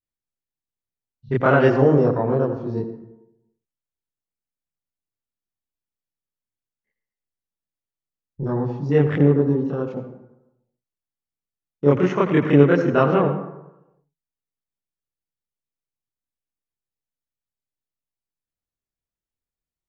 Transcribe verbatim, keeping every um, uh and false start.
J'ai pas la raison, mais apparemment il a refusé. Il a refusé un prix Nobel de littérature. Et en plus, je crois que le prix Nobel, c'est d'argent, hein.